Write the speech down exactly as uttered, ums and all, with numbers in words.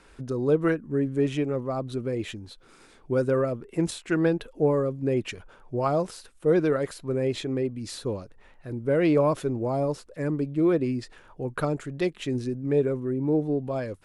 Deliberate revision of observations, whether of instrument or of nature, whilst further explanation may be sought, and very often whilst ambiguities or contradictions admit of removal by a